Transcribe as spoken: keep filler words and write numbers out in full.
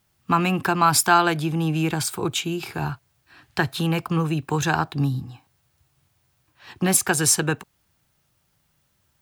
Maminka má stále divný výraz v očích a tatínek mluví pořád míň. Dneska ze sebe